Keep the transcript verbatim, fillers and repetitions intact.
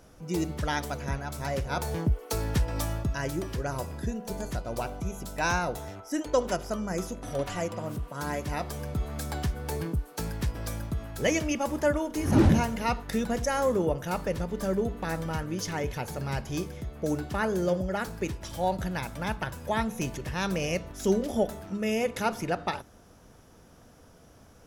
ยืนปรางประทานอภัยครับอายุราวครึ่งพุทธศตวรรษที่สิบเก้าซึ่งตรงกับสมัยสุโขทัยตอนปลายครับและยังมีพระพุทธรูปที่สำคัญครับคือพระเจ้าหลวงครับเป็นพระพุทธรูปปางมารวิชัยขัดสมาธิปูนปั้นลงรักปิดทองขนาดหน้าตักกว้าง สี่จุดห้า เมตรสูงหกเมตรครับศิลปะ